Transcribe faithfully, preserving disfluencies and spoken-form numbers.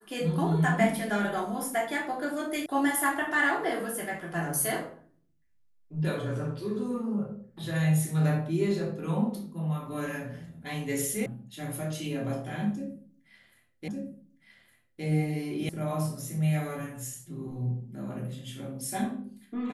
Porque como tá Uhum. pertinho da hora do almoço, daqui a pouco eu vou ter que começar a preparar o meu. Você vai preparar o seu? Então, já está tudo já em cima da pia, já pronto, como agora ainda é cedo, já fatiei a batata. É, e é próximo, assim, meia hora antes do, da hora que a gente vai almoçar.